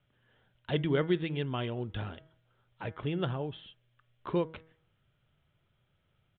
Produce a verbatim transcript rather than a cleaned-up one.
I do everything in my own time. I clean the house, cook,